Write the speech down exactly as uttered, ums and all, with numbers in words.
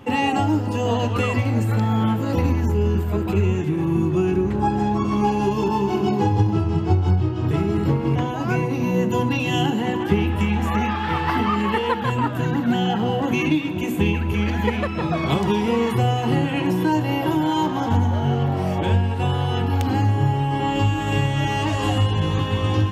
जो तेरी सांवरी जुल्फ के रूबरू तेरे आगे ये दुनिया है फीकी सी, तेरे बिन तू ना होगी किसी की भी। अब ये जाहिर सरेआम ऐलान है।